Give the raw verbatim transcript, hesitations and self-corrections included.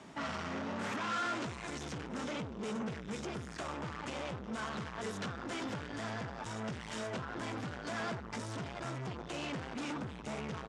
Coming for love, coming for love. I swear I'm thinking of you.